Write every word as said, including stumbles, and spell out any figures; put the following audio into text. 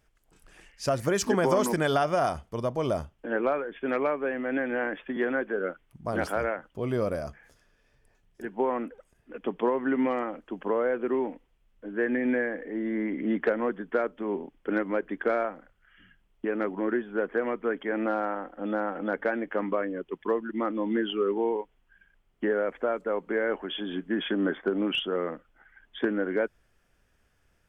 Σας βρίσκουμε λοιπόν, εδώ στην Ελλάδα, πρώτα απ' όλα. Στην Ελλάδα, στην Ελλάδα είμαι, ναι, ναι, στη γενέτερα. Μια χαρά. Πολύ ωραία. Λοιπόν, το πρόβλημα του Προέδρου δεν είναι η, η ικανότητά του πνευματικά για να γνωρίζει τα θέματα και να, να, να κάνει καμπάνια. Το πρόβλημα, νομίζω εγώ, και αυτά τα οποία έχω συζητήσει με στενούς συνεργάτες,